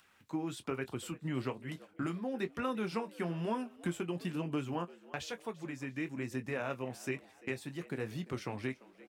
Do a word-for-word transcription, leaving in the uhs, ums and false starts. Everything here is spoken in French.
causes peuvent être soutenues aujourd'hui. Le monde est plein de gens qui ont moins que ce dont ils ont besoin. À chaque fois que vous les aidez, vous les aidez à avancer et à se dire que la vie peut changer